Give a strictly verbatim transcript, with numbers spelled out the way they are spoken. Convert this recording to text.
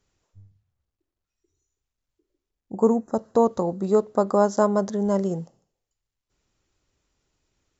группа total бьет по глазам адреналин